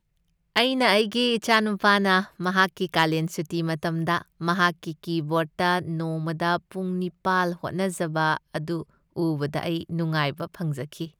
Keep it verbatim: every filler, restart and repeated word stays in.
ꯑꯩꯅ ꯑꯩꯒꯤ ꯏꯆꯥꯅꯨꯄꯥꯅ ꯃꯍꯥꯛꯀꯤ ꯀꯥꯂꯦꯟ ꯁꯨꯇꯤ ꯃꯇꯝꯗ ꯃꯍꯥꯛꯀꯤ ꯀꯤꯕꯣꯔꯗꯇ ꯅꯣꯡꯃꯗ ꯄꯨꯡ ꯅꯤꯄꯥꯜ ꯍꯣꯠꯅꯖꯕ ꯑꯗꯨ ꯎꯕꯗ ꯑꯩ ꯅꯨꯡꯉꯥꯏꯕ ꯐꯪꯖꯈꯤ꯫